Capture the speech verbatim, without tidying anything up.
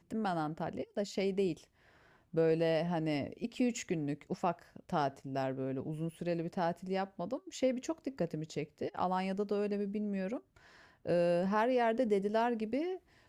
Gittim ben Antalya'ya da şey değil. Böyle hani iki üç günlük ufak tatiller, böyle uzun süreli bir tatil yapmadım. Şey bir çok dikkatimi çekti. Alanya'da da öyle mi bilmiyorum. Ee, her yerde dediler gibi